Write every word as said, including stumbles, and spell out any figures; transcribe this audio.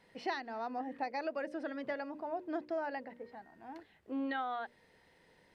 Ya no, vamos a destacarlo, por eso solamente hablamos con vos. No todos hablan castellano, ¿no? No.